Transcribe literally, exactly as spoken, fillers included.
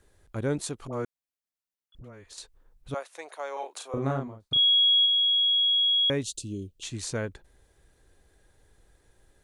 I don't suppose place, but I think I ought to allow myself to engage to you, she said.